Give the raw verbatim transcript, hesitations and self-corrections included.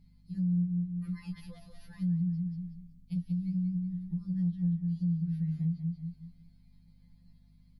If you will let me friend.